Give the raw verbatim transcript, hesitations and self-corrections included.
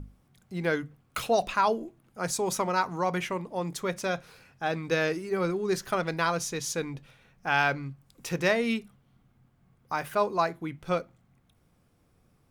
you know, Klopp out. I saw someone out rubbish on, on Twitter, and, uh, you know, all this kind of analysis. And um, today I felt like we put